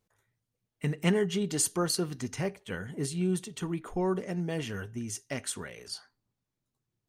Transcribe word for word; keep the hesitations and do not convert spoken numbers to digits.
An energy dispersive detector is used to record and measure these X-rays.